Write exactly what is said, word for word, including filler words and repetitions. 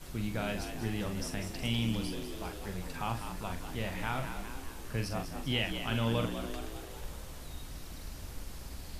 Were you guys really on the same team? Was it like really tough? Like, yeah, how? Because uh, yeah, I know a lot of